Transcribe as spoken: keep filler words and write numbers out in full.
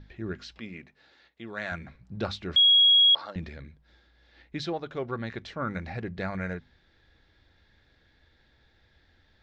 Pyrrhic speed. He ran, Duster behind him. He saw the Cobra make a turn and headed down in a